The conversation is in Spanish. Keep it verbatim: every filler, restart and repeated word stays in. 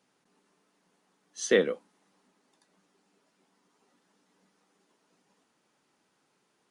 cero.